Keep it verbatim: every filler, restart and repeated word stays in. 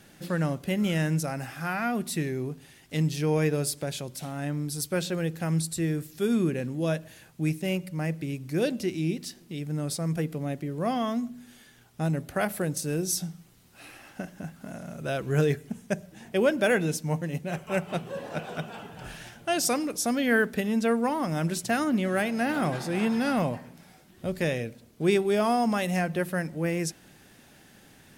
for no opinions on how to enjoy those special times, especially when it comes to food and what we think might be good to eat, even though some people might be wrong on their preferences. That really, it went better this morning. some some of your opinions are wrong. I'm just telling you right now, so you know. Okay, we we all might have different ways.